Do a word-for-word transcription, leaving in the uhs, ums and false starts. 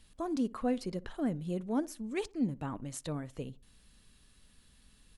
Bondi quoted a poem he had once written about Miss Dorothy.